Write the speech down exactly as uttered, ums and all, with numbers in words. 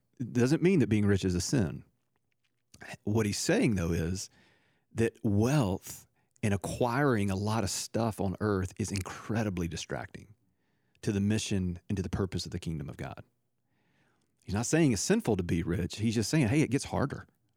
It doesn't mean that being rich is a sin. What he's saying, though, is that wealth and acquiring a lot of stuff on earth is incredibly distracting to the mission and to the purpose of the kingdom of God. He's not saying it's sinful to be rich. He's just saying, hey, it gets harder.